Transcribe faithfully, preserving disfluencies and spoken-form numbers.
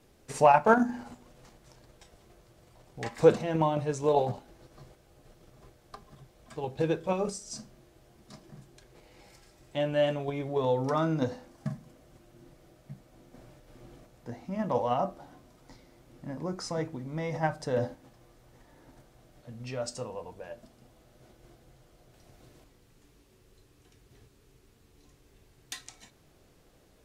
flapper. We'll put him on his little, little pivot posts. And then we will run the, the handle up. And it looks like we may have to adjust it a little bit.